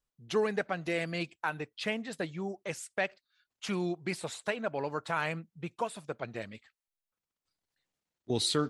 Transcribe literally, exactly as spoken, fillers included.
during the pandemic and the changes that you expect to be sustainable over time because of the pandemic? Well, cer-